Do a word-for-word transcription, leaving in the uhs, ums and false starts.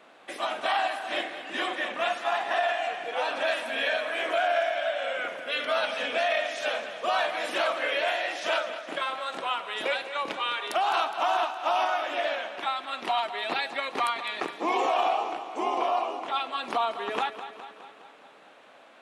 Fantastic, you can brush my hair, undress me everywhere. Imagination, life is your creation. Come on, Barbie, let's go party. Ha, ha, ha, yeah. Come on, Barbie, let's go party. Whoa, whoa. Come on, Barbie, let's